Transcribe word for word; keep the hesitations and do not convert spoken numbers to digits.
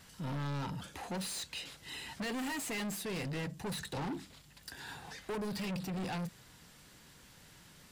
Ah, påsk. När det här sen så är det påskdagen. Och då tänkte vi att